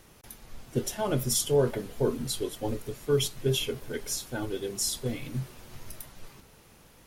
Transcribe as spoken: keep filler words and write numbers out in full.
The town of historic importance was one of the first bishoprics founded in Spain.